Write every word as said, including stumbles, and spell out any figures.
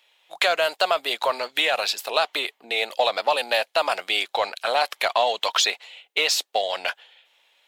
Kun käydään tämän viikon vierasista läpi, niin olemme valinneet tämän viikon lätkäautoksi Espoon